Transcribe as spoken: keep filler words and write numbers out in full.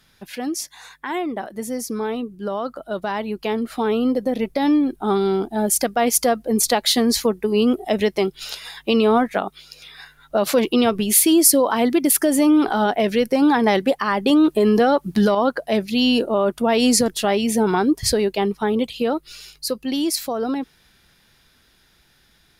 reference. And uh, this is my blog uh, where you can find the written uh, uh, step-by-step instructions for doing everything in your uh, uh, for in your B C. So I'll be discussing uh, everything, and I'll be adding in the blog every uh, twice or thrice a month, so you can find it here. So please follow my